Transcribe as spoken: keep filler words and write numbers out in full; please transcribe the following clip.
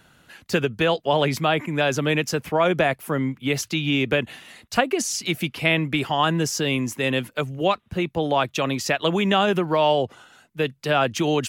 to the belt while he's making those. I mean, it's a throwback from yesteryear. But take us, if you can, behind the scenes then of, of what people like Johnny Sattler. We know the role that uh, George